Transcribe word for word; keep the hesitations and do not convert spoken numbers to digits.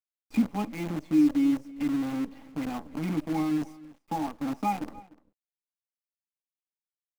two point eight into these in, you know, uniforms fall from the sideline.